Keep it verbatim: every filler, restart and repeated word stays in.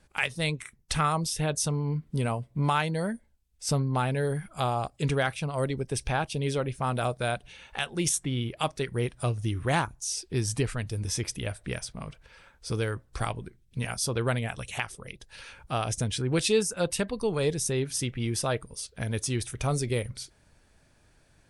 I think Tom's had some, you know, minor, some minor uh, interaction already with this patch, and he's already found out that at least the update rate of the rats is different in the sixty F P S mode. So they're probably, yeah, so they're running at like half rate, uh, essentially, which is a typical way to save C P U cycles, and it's used for tons of games.